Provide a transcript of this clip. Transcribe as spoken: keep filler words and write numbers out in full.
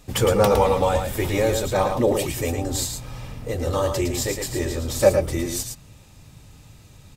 to another one of my videos about naughty things in the nineteen sixties and seventies.